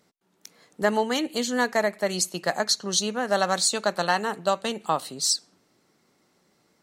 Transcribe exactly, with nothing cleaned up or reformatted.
De moment és una característica exclusiva de la versió catalana d'OpenOffice.